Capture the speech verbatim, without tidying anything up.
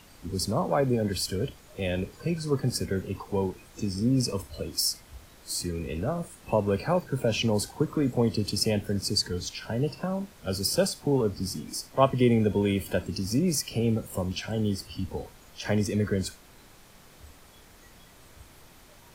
It was not widely understood, and plagues were considered a, quote, disease of place. Soon enough, public health professionals quickly pointed to San Francisco's Chinatown as a cesspool of disease, propagating the belief that the disease came from Chinese people. Chinese immigrants